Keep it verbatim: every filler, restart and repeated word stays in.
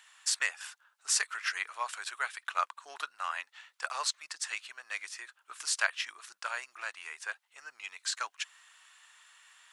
Smith, the secretary of our photographic club, called at nine to ask me to take him a negative of the statue of the dying gladiator in the Munich sculpture.